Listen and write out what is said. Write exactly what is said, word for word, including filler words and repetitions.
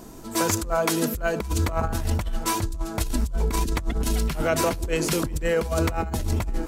First class, we fly to Dubai. I got dog face, so we day one line.